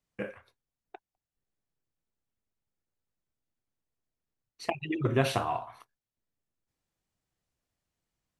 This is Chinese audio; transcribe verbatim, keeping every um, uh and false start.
夏天用的比较少。